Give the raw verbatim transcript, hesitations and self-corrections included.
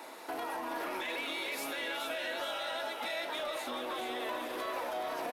Me diste la verdad que yo soñé.